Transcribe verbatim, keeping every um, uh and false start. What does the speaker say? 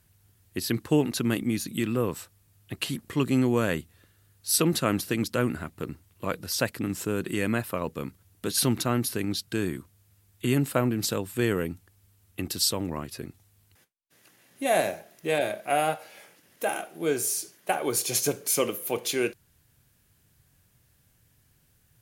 It's important to make music you love and keep plugging away. Sometimes things don't happen, like the second and third E M F album, but sometimes things do. Ian found himself veering into songwriting. Yeah, yeah. Uh, that was that was just a sort of fortuitous.